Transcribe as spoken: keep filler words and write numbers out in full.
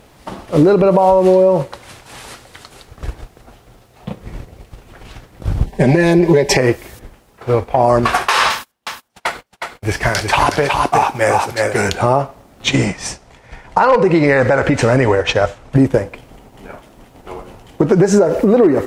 a little bit of olive oil. And then we're gonna take a little parm. Just kind of top it. Top it. Oh, man, this looks good, huh? Jeez. I don't think you can get a better pizza anywhere, Chef. What do you think? No. No way. With the, this is a, literally a